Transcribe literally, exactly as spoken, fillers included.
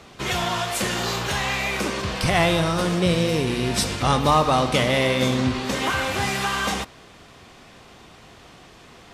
K-On! needs a mobile game.